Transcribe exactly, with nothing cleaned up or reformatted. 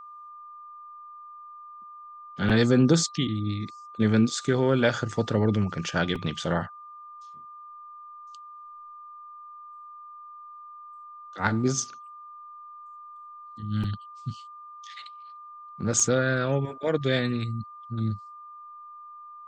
انا ليفاندوسكي ليفاندوسكي هو اللي اخر فتره برضو ما كانش عاجبني بصراحه. عجز. مم. بس آه، هو برضو يعني. مم.